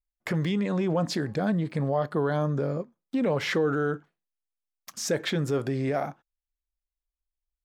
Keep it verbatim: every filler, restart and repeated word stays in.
conveniently, once you're done, you can walk around the, you know, shorter sections of the uh,